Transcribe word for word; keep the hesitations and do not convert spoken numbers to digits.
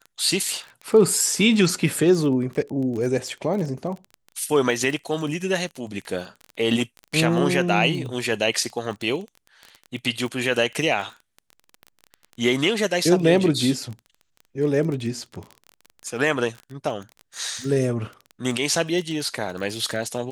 O Sif? Foi o Sidious que fez o, Impe- o Exército de Clones, então? Foi, mas ele como líder da República, ele chamou um Jedi, Hum, um Jedi que se corrompeu, e pediu pro Jedi criar. E aí nem os Jedi eu sabiam lembro disso. disso. Eu lembro disso, pô. Você lembra, hein? Então, Lembro. ninguém sabia disso, cara, mas os caras estavam